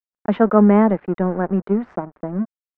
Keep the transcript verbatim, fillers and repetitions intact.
I shall go mad if you don't let me do something.